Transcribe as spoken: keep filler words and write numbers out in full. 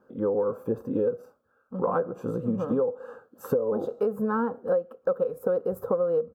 your fiftieth mm-hmm. ride, which was a huge mm-hmm. deal. So, which is not like, okay, so it is totally